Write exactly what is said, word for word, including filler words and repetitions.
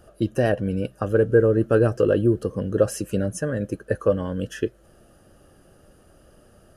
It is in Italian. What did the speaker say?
I Termini avrebbero ripagato l'aiuto con grossi finanziamenti economici.